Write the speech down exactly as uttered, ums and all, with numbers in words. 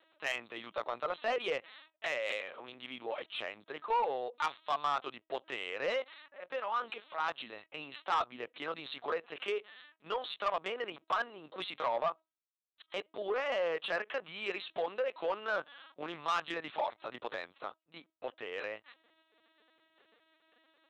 divertente di tutta quanta la serie, è un individuo eccentrico, affamato di potere, eh, però anche fragile e instabile, pieno di insicurezze, che non si trova bene nei panni in cui si trova, eppure cerca di rispondere con un'immagine di forza, di potenza, di potere.